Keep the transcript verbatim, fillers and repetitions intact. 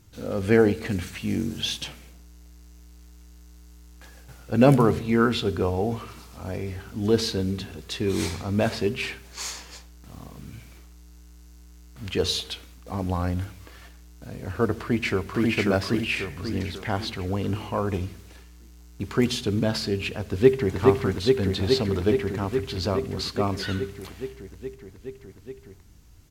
uh, very confused. A number of years ago, I listened to a message um, just online. I heard a preacher preach preacher, a message. Preacher, His preacher, name is Pastor preacher. Wayne Hardy. He preached a message at the Victory the Conference. I've been to some of the Victory Conferences out in Wisconsin.